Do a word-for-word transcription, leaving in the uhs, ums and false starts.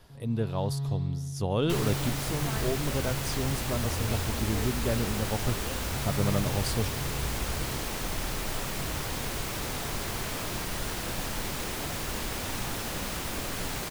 Ende rauskommen soll? Oder gibt es so einen groben Redaktionsplan, dass man sagt, okay, wir würden gerne in der Woche, gerade wenn man dann auch so...